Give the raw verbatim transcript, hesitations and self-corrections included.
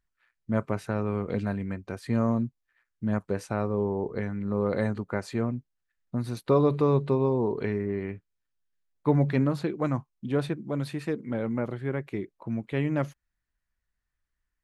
Me ha pasado en la alimentación, me ha pasado en lo, en educación. Entonces, todo, todo, todo, eh, como que no sé, bueno, yo sí, bueno, sí sé, me, me refiero a que como que hay una